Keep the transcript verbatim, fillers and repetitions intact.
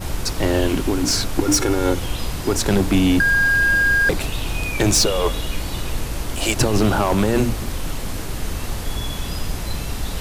and what's what's gonna what's gonna be like. And so he tells him how, man,